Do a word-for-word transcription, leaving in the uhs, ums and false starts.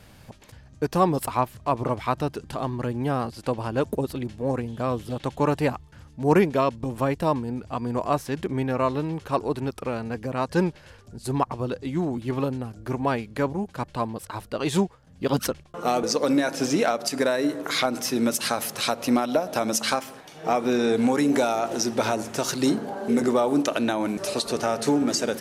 እታ መጽሐፍ ኣብ ረብሓታት ተኣምረኛ ዝተባሃለ ቆጽሊ ሞሪንጋ ዘተኮረት እያ ሞሪንጋ በቫይታሚን አሚኖ አሲድ ሚነራልን ካልኦት ንጥረ ነገራትን ዝማዕበለ እዩ ይብለና ግርማይ ገብሩ ካብታ መጽሐፍ ጠቂሱ ይቅጽል ኣብ ዝቕንያት እዚ ኣብ ትግራይ ሓንቲ መጽሐፍ ተሓቲማላ ታ መጽሐፍ ኣብ ሞሪንጋ ዝበሃል ተኽሊ ምግባውን ጥዕናውን ትሕዝቶታቱ መሰረት